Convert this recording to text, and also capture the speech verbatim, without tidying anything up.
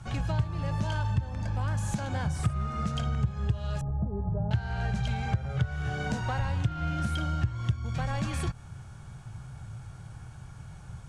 que vai me levar não passa na sua cidade. O paraíso, o paraíso